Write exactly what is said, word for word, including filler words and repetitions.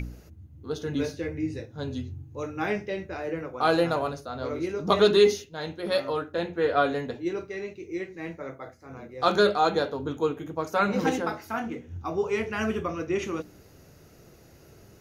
West Indies West Indies है हाँ जी, और नाइन टेन पे आयरलैंड आयरलैंड अफगानिस्तान है, और ये लोग बांग्लादेश नाइन पे है और टेन पे आयरलैंड है। ये लोग कह रहे हैं कि एट नाइन पे अगर पाकिस्तान आ गया, अगर आ गया तो बिल्कुल, क्योंकि पाकिस्तान हमेशा पाकिस्तान के अब वो एट नाइन में जो बांग्लादेश और